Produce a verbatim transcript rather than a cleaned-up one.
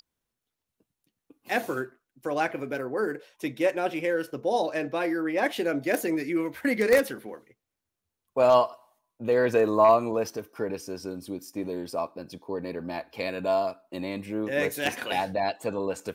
effort, for lack of a better word, to get Najee Harris the ball. And by your reaction, I'm guessing that you have a pretty good answer for me. Well, there's a long list of criticisms with Steelers offensive coordinator Matt Canada and Andrew. Exactly. Let's just add that to the list of